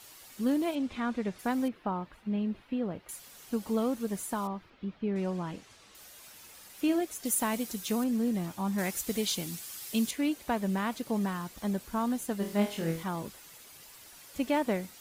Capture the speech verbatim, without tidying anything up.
Luna encountered a friendly fox named Felix, who glowed with a soft, ethereal light. Felix decided to join Luna on her expedition, intrigued by the magical map and the promise of adventure it held. Together,